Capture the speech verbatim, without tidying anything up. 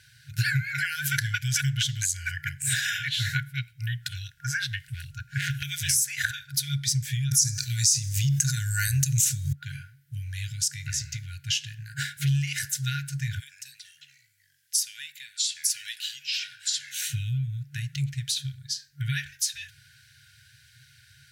Das kommt bestimmt was sagen. Nicht dran. Das ist nicht geworden. Aber was sicher zu etwas empfiehlt, sind unsere weiteren Random-Fragen, die wir uns gegenseitig werden stellen. Vielleicht werden ihr heute Zeugen, Zeuginnen von Dating-Tipps für uns. Wir wollen nicht zu hören.